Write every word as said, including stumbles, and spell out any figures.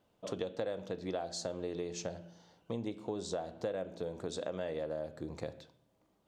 hogy a teremtett világ szemlélése mindig hozzá teremtőnkhöz emelje lelkünket.